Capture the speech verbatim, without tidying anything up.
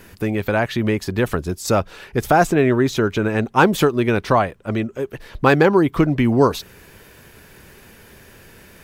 thing if it actually makes a difference. It's uh, it's fascinating research, and, and I'm certainly going to try it. I mean, my memory couldn't be worse.